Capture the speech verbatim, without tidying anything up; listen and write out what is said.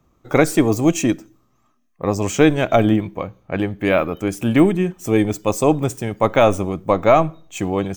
Красиво звучит. Разрушение Олимпа, Олимпиада. То есть люди своими способностями показывают богам, чего они